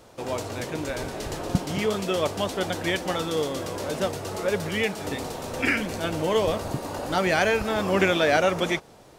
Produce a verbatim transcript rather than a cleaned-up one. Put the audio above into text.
ಯಾಕಂದರೆ ಈ ಒಂದು ಅಟ್ಮಾಸ್ಫಿಯರ್ನ ಕ್ರಿಯೇಟ್ ಮಾಡೋದು it's a very brilliant thing and more over ನಾವು ಯಾರ್ಯಾರನ್ನ ನೋಡಿರಲ್ಲ ಯಾರ್ಯಾರ ಬಗ್ಗೆ